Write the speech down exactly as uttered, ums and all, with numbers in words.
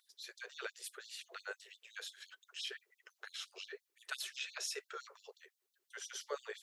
c'est-à-dire la disposition d'un individu à se faire coacher et donc à changer, est un sujet assez peu abordé, que ce soit dans les